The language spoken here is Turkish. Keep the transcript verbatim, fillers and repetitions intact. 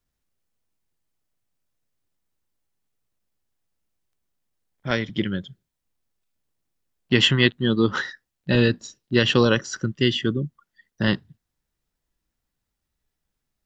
Hayır, girmedim. Yaşım yetmiyordu. Evet, yaş olarak sıkıntı yaşıyordum. Yani